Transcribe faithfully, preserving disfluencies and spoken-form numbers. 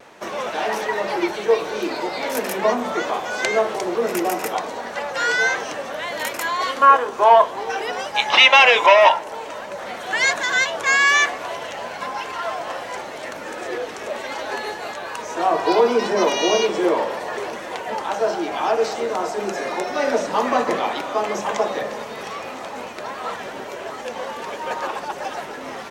さあごにゼロ、ごにゼロ、朝日 アールシー のアスリート、国内のさんばん手か、一般のさんばん手。